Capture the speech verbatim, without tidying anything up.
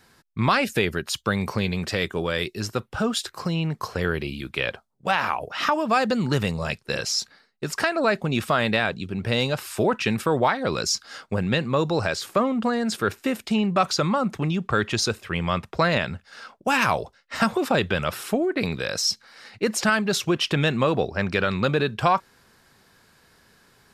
My favorite spring cleaning takeaway is the post-clean clarity you get. Wow, how have I been living like this? It's kind of like when you find out you've been paying a fortune for wireless, when Mint Mobile has phone plans for fifteen bucks a month when you purchase a three-month plan. Wow, how have I been affording this? It's time to switch to Mint Mobile and get unlimited talk.